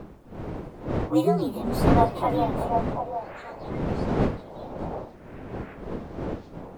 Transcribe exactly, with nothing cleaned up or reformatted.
Wyddwn i ddim sydd â'r cariad.